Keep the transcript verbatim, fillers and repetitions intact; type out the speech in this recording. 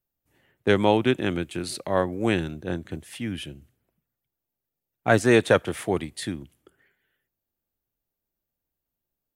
Their molded images are wind and confusion. Isaiah chapter forty-two.